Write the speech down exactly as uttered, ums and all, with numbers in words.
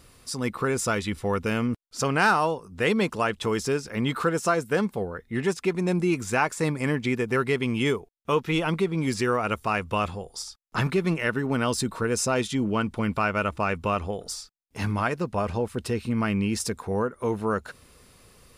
constantly criticize you for them. So now they make life choices and you criticize them for it. You're just giving them the exact same energy that they're giving you. O P, I'm giving you zero out of five buttholes. I'm giving everyone else who criticized you one point five out of five buttholes. Am I the butthole for taking my niece to court over a